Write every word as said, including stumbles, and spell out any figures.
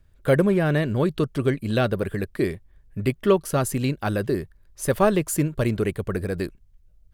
கடுமையான நோய்த்தொற்றுகள் இல்லாதவர்களுக்கு டிக்ளோக்ஸாசிலின் அல்லது செஃபாலெக்சின் பரிந்துரைக்கப்படுகிறது.